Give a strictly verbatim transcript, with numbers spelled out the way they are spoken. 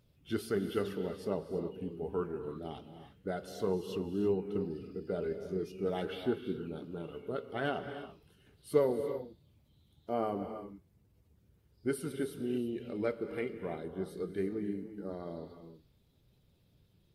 just saying just for myself, whether people heard it or not. That's so surreal to me that that exists, that I've shifted in that manner, but I have. So um, this is just me, uh, let the paint dry, just a daily uh,